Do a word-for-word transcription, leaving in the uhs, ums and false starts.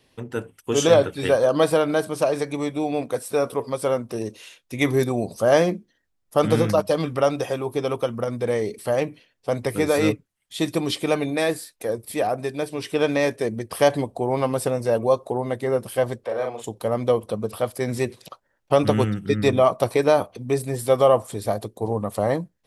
وانت تخش طلع وانت تز- تحب. يعني مثلا الناس مثلا عايزه تجيب هدوم ومكسله تروح مثلا ت- تجيب هدوم، فاهم؟ فانت تطلع امم. تعمل براند حلو كده، لوكال براند رايق، فاهم؟ فانت كده بالظبط. ايه، شلت مشكله من الناس. كانت في عند الناس مشكله ان هي ت- بتخاف من الكورونا مثلا، زي اجواء الكورونا كده، تخاف التلامس والكلام ده، وكانت بتخاف تنزل. فانت كنت بتدي امم. لقطه كده، البيزنس ده ضرب في ساعه الكورونا، فاهم؟